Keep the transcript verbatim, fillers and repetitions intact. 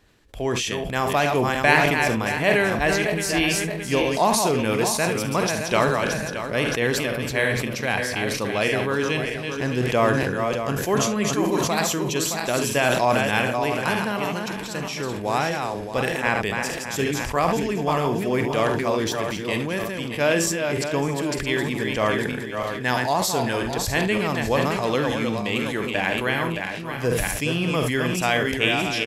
portion. Now if I go back into my header, as you can see, you'll also notice that it's much darker, right? There's the compare and contrast. Here's the lighter version and the darker. Unfortunately, Google Classroom just does that automatically. I'm not one hundred percent sure why, but it happens. So you probably want to avoid dark colors to begin with because it's going to appear even darker. Now also note, depending on what color you make your background, the theme of your entire page